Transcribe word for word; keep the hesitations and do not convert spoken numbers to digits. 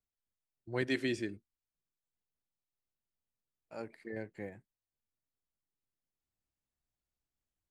Muy difícil. Ok, ok.